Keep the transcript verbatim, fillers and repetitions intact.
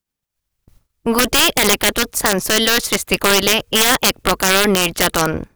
গোটেই এলেকাটোত চাঞ্চল্যৰ সৃষ্টি কৰিলে এয়া এক প্ৰকাৰৰ নিৰ্যাতন